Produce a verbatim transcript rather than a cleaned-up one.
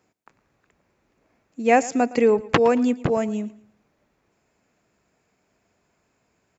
я смотрю пони пони